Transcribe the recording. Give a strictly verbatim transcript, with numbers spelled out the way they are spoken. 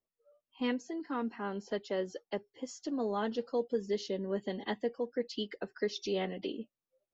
Hampson compounds such as epistemological position with an ethical critique of Christianity.